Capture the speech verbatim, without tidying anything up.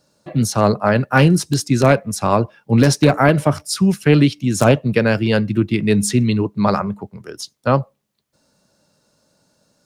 Seitenzahl ein, eins bis die Seitenzahl und lässt dir einfach zufällig die Seiten generieren, die du dir in den zehn Minuten mal angucken willst. Ja?